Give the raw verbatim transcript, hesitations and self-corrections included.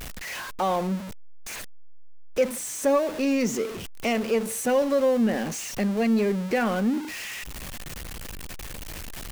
Um, it's so easy, and it's so little mess, and when you're done,